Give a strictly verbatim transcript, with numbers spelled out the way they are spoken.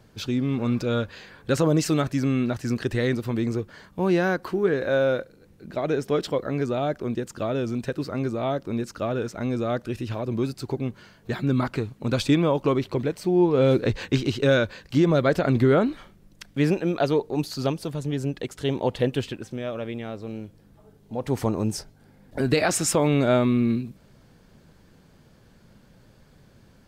geschrieben und äh, das aber nicht so nach diesem, nach diesen Kriterien, so von wegen so, oh ja, cool, äh, gerade ist Deutschrock angesagt und jetzt gerade sind Tattoos angesagt und jetzt gerade ist angesagt, richtig hart und böse zu gucken. Wir haben eine Macke und da stehen wir auch, glaube ich, komplett zu. Äh, ich ich äh, gehe mal weiter an Gören. Wir sind, im, also um es zusammenzufassen, wir sind extrem authentisch, das ist mehr oder weniger so ein Motto von uns. Der erste Song, ähm,